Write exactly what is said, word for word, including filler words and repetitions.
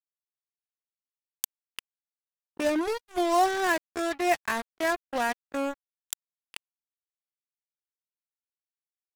Gbemumuwo hã to ɖe atsiaƒua to.